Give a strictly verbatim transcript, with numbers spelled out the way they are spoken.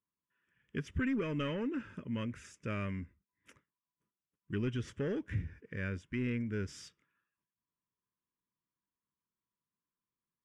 It's pretty well known amongst um, religious folk as being this